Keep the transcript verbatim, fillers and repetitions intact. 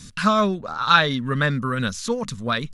How I remember in a sort of way,